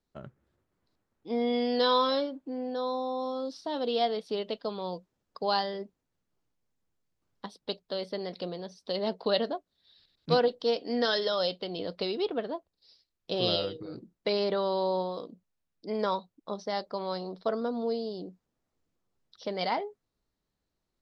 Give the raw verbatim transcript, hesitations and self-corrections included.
Ah, No, no sabría decirte como cuál aspecto es en el que menos estoy de acuerdo, porque no lo he tenido que vivir, ¿verdad? claro, Eh, claro. pero no, o sea, como en forma muy general,